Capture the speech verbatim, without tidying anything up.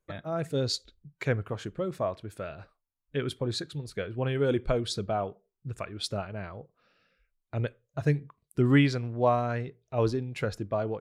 yeah. I first came across your profile, to be fair, it was probably six months ago. It was one of your early posts about the fact you were starting out. And I think the reason why I was interested by what